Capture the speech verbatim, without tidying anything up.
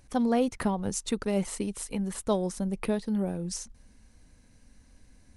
Some latecomers took their seats in the stalls and the curtain rose.